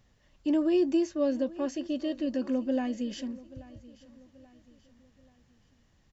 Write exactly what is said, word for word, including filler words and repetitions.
In a way, this was the prosecutor to the globalization.